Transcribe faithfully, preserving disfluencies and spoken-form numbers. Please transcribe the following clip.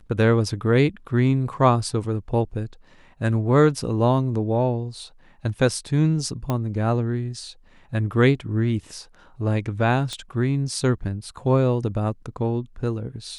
For there was a great green cross over the pulpit, and words along the walls, and festoons upon the galleries, and great wreaths like vast green serpents coiled about the gold pillars.